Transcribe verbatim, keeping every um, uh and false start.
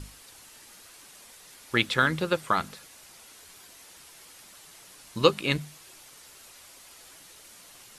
Return to the front. Look in